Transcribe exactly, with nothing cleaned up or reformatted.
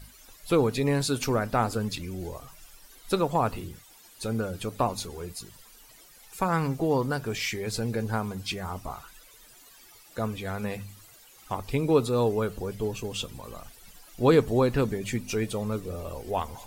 所以我今天是出来大声疾呼啊，这个话题真的就到此为止，放过那个学生跟他们家吧。干不家呢？好，听过之后我也不会多说什么了，我也不会特别去追踪那个网